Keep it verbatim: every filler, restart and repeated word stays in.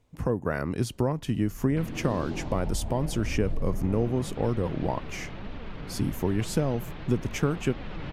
Program is brought to you free of charge by the sponsorship of Novus Ordo Watch. See for yourself that the Church of